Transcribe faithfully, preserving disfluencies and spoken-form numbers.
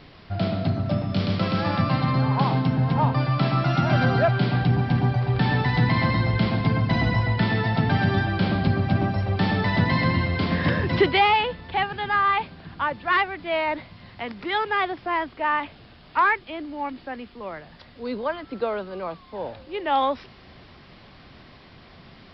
Today, Kevin and I, our driver Dan, and Bill Nye the Science Guy aren't in warm, sunny Florida. We wanted to go to the North Pole. You know,